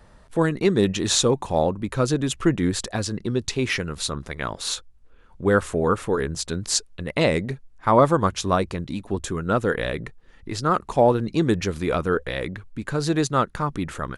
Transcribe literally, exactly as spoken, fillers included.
For an image is so called because it is produced as an imitation of something else. Wherefore, for instance, an egg, however much like and equal to another egg, is not called an image of the other egg because it is not copied from it.